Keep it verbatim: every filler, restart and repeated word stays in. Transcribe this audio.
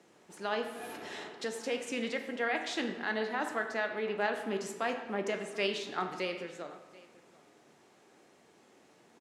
Life just takes you in a different direction, and it has worked out really well for me despite my devastation on the day of the result.